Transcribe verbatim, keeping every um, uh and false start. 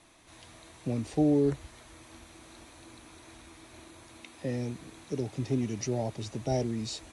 one four, and it'll continue to drop as the batteries